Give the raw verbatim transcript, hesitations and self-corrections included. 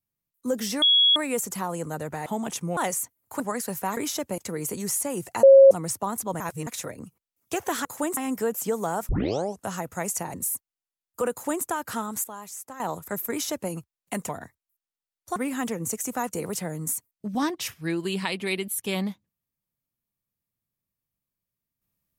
Luxurious Italian leather bag, so much more. Plus, Quince works with factory shipping factories that use safe and responsible manufacturing. Get the high Quince and goods you'll love, the high price tags. Go to quince.com slash style for free shipping and more. Plus three hundred sixty-five day returns. Want truly hydrated skin?